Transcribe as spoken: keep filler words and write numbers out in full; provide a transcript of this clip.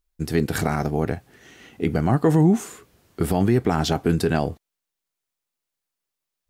twintig graden worden. Ik ben Marco Verhoef van Weerplaza punt n l.